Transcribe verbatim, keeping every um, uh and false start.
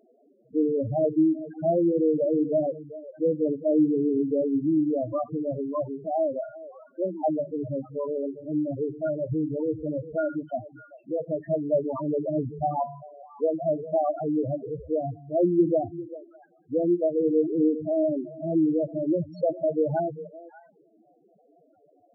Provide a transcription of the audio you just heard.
هذه خير العباد جزا الخير الجاهلية رحمه الله تعالى. يلعن تذكرون أنه كان في دروسنا السابقة يتكلم عن الأذكار، والأذكار أيها الإخوة طيبة، ينبغي للإنسان أن يتمسك بهذا